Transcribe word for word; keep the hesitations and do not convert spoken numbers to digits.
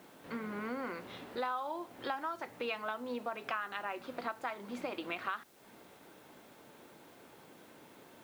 อืมแล้วแล้วนอกจากเตียงแล้วมีบริการอะไรที่ประทับใจเป็นพิเศษอีกไหมคะ